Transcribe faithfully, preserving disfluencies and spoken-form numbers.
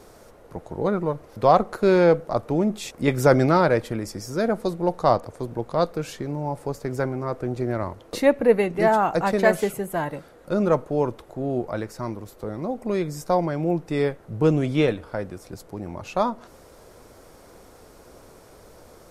procurorilor, doar că atunci examinarea acelei sesizări a fost blocată. A fost blocată și nu a fost examinată în general. Ce prevedea deci, acea sesizare? În raport cu Alexandru Stoianoglu existau mai multe bănuieli, haideți să le spunem așa.